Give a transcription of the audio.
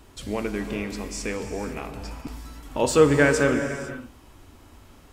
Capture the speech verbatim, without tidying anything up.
one of their games on sale or not. Also, if you guys haven't